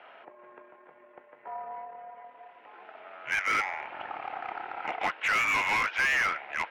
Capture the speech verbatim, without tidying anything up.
إذن فقد جاء غازيا